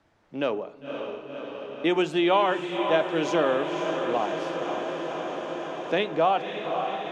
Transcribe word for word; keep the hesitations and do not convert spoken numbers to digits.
Noah. It was the ark that preserved life. Thank God.